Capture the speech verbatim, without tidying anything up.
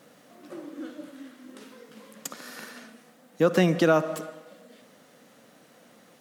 Jag tänker att